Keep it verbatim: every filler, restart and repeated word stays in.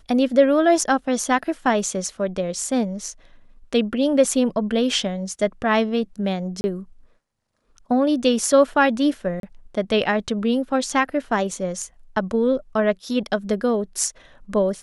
And if the rulers offer sacrifices for their sins, they bring the same oblations that private men do. Only they so far differ that they are to bring for sacrifices a bull or a kid of the goats, both